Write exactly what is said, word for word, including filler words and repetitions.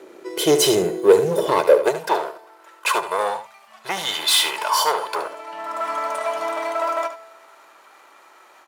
贴近文化的温度，触摸历史的厚度。